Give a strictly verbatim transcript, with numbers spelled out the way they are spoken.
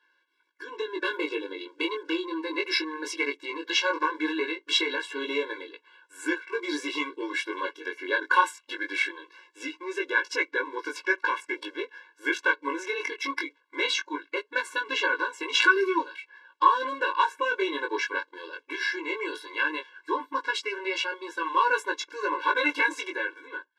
Gündemi ben belirlemeliyim. Benim beynimde ne düşünülmesi gerektiğini dışarıdan birileri bir şeyler söyleyememeli. Zırhlı bir zihin oluşturmak gerekiyor. Yani kask gibi düşünün. Zihninize gerçekten motosiklet kaskı gibi zırh takmanız gerekiyor. Çünkü meşgul etmezsen dışarıdan seni işgal ediyorlar. Anında asla beynini boş bırakmıyorlar. Düşünemiyorsun. Yani yontma taş devrinde yaşayan bir insan mağarasına çıktığı zaman haberi kendisi giderdi değil mi?